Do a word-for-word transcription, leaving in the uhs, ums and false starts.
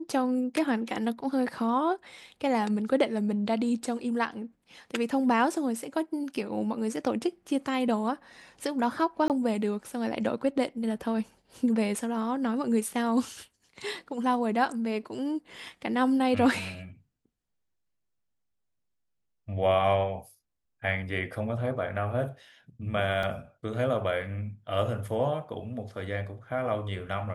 trong cái hoàn cảnh nó cũng hơi khó, cái là mình quyết định là mình ra đi trong im lặng, tại vì thông báo xong rồi sẽ có kiểu mọi người sẽ tổ chức chia tay đồ á, xong lúc đó khóc quá không về được, xong rồi lại đổi quyết định nên là thôi về sau đó nói mọi người sau. Cũng lâu rồi đó, về cũng cả năm nay Ừ. rồi. Wow, hàng gì không có thấy bạn đâu hết. Mà tôi thấy là bạn ở thành phố cũng một thời gian cũng khá lâu, nhiều năm rồi.